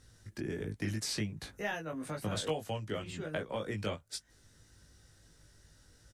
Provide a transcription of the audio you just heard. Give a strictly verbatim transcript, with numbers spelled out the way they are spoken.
det, det er lidt sent. Ja, når man først når man står foran bjørnen og ændrer